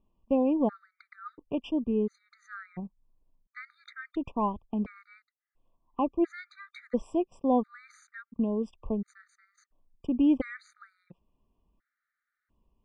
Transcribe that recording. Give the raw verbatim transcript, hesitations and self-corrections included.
Very well. It shall be as you desire. Then he turned to Trot and added, I present you to the six lovely snub-nosed princesses, to be their slave.